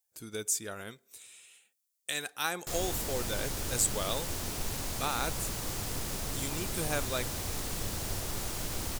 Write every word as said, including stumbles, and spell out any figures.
to that C R M. And I'm all for that as well, but you need to have like